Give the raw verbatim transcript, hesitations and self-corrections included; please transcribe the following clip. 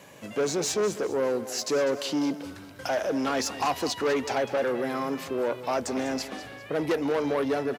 Businesses that will still keep a, a nice office-grade typewriter around for odds and ends, but I'm getting more and more younger